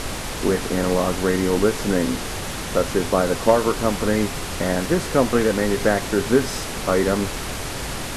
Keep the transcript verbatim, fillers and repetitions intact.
with analog radio listening, such as by the Carver Company and this company that manufactures this item,